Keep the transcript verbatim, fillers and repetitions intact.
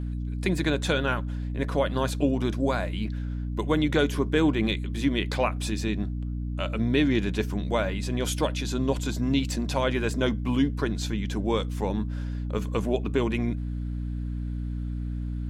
things are going to turn out in a quite nice, ordered way. But when you go to a building, it, presumably it collapses in a myriad of different ways, and your structures are not as neat and tidy. There's no blueprints for you to work from of, of what the building